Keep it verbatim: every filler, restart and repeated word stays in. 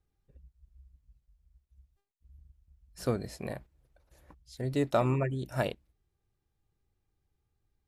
そうですね。それで言うとあんまり、はい。